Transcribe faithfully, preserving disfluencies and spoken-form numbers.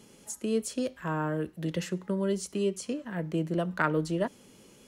দিয়েছি আর দুইটা শুকনো মরিচ দিয়েছি আর দিয়ে দিলাম কালো জিরা।